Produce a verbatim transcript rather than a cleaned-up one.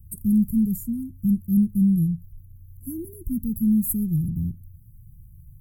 It's unconditional and unending. How many people can you say that about?